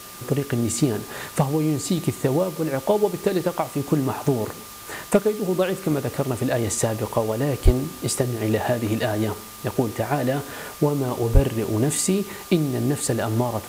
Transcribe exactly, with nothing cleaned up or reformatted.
طريق النسيان، فهو ينسيك الثواب والعقاب وبالتالي تقع في كل محظور، فكيده ضعيف كما ذكرنا في الآية السابقة. ولكن استمع إلى هذه الآية، يقول تعالى: وما أبرئ نفسي إن النفس لأمارة